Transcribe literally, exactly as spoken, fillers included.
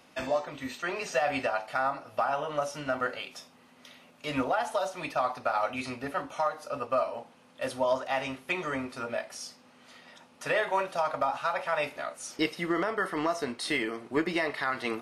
And welcome to String Savvy dot com, violin lesson number eight. In the last lesson we talked about using different parts of the bow, as well as adding fingering to the mix. Today we're going to talk about how to count eighth notes. If you remember from lesson two, we began counting